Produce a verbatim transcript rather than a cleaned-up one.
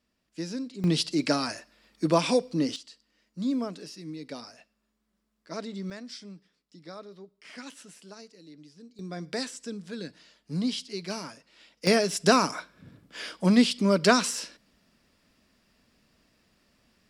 Wir sind ihm nicht egal, überhaupt nicht. Niemand ist ihm egal. Gerade die Menschen, die gerade so krasses Leid erleben, die sind ihm beim besten Willen nicht egal. Er ist da. Und nicht nur das.